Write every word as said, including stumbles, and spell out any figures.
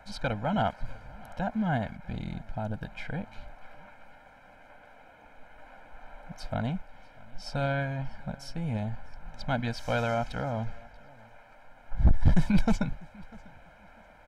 Just got to run up. That might be part of the trick. That's funny. So, let's see here. This might be a spoiler after all. It doesn't...